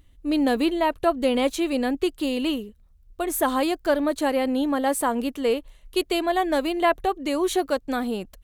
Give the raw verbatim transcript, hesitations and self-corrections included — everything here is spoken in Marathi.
मी नवीन लॅपटॉप देण्याची विनंती केली, पण सहाय्यक कर्मचाऱ्यांनी मला सांगितले की ते मला नवीन लॅपटॉप देऊ शकत नाहीत.